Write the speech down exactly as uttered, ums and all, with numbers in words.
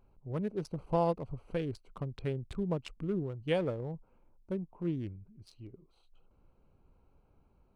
When it is the fault of a face to contain too much blue and yellow, then green is used.